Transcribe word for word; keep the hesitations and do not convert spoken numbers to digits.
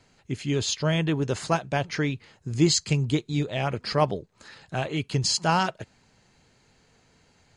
If you're stranded with a flat battery, this can get you out of trouble. Uh, it can start a